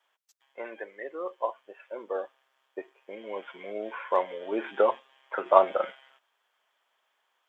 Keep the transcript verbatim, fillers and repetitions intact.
In the middle of December, the king was moved from Windsor to London.